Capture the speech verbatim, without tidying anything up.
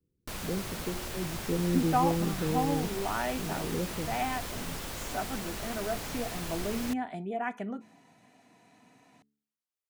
That's the first way you feel me He thought my whole life I was fat and suffered with anorexia and bulimia, and yet I can look